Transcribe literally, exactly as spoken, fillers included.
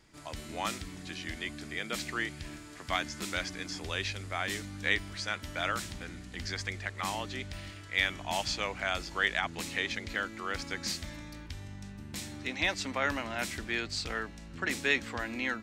of one, which is unique to the industry, provides the best insulation value, eight percent better than existing technology, and also has great application characteristics. The enhanced environmental attributes are pretty big for a near